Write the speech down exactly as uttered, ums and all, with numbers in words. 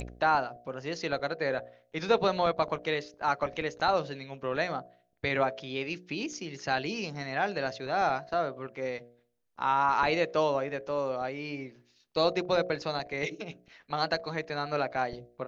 conectada, por así decirlo, la carretera, y tú te puedes mover para cualquier, est- a cualquier estado sin ningún problema. Pero aquí es difícil salir en general de la ciudad, ¿sabes? Porque ah, hay de todo, hay de todo, hay todo tipo de personas que van a estar congestionando la calle. Por